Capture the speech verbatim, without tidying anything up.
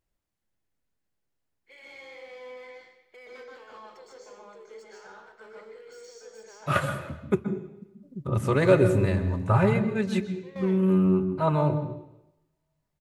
それがですね、もうだいぶ時間、あの、